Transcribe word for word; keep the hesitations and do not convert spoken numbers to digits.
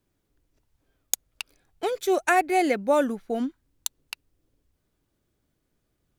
Ŋutsu aɖe le bɔlu ƒom.